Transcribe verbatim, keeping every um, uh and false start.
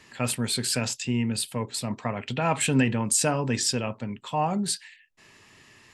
Customer success team is focused on product adoption. They don't sell, they sit up in COGS.